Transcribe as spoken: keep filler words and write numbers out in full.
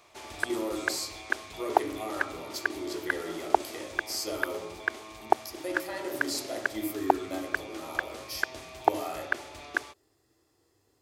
Bjorn's broken arm once when he was a very young kid, so they kind of respect you for your medical knowledge, but